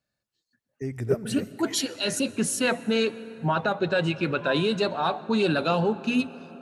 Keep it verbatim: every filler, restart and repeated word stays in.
एकदम मुझे सही। कुछ ऐसे किस्से अपने माता-पिता जी के बताइए जब आपको ये लगा हो कि